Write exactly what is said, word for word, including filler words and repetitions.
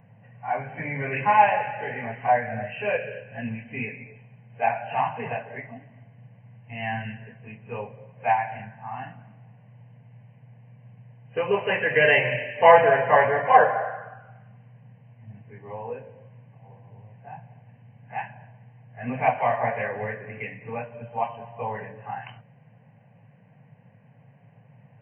I was sitting really high, pretty much higher than I should, and we see it that choppy, that frequent. And if we go back in time, so it looks like they're getting farther and farther apart. And if we roll it, roll it back, back, and look how far apart they were at the beginning. So let's just watch this forward in time.